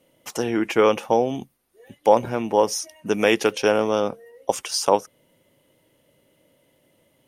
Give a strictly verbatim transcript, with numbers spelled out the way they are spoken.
After he returned home, Bonham was the Major General of the South.